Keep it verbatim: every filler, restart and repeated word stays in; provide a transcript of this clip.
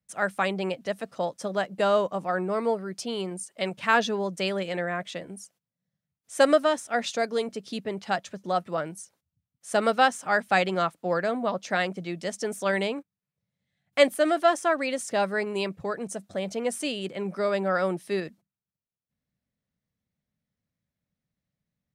are finding it difficult to let go of our normal routines and casual daily interactions. Some of us are struggling to keep in touch with loved ones. Some of us are fighting off boredom while trying to do distance learning. And some of us are rediscovering the importance of planting a seed and growing our own food.